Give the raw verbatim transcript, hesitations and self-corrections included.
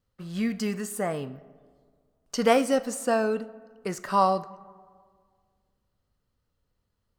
you do the same. Today's episode is called